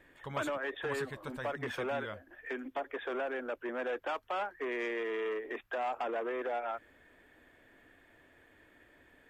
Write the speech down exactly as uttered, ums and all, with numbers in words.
¿Cómo, bueno, es, ¿cómo se gestó esta parque solar, el parque solar en la primera etapa eh, está a la vera